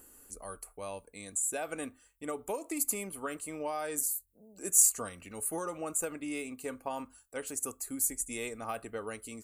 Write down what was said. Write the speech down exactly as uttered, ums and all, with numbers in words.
are twelve and seven, and you know, both these teams ranking wise, it's strange. You know, Ford one seventy-eight and KenPom, they're actually still two sixty-eight in the Hot Tip Bet rankings.